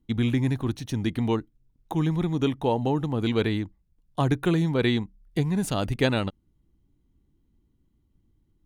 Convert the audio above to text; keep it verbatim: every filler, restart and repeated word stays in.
ഈ ബിൽഡിങ്ങിനെക്കുറിച്ച് ചിന്തിക്കുമ്പോൾ കുളിമുറി മുതൽ കോമ്പൗണ്ട് മതിൽ വരെയും അടുക്കളയും വരെയും എങ്ങനെ സാധിക്കാനാണ്?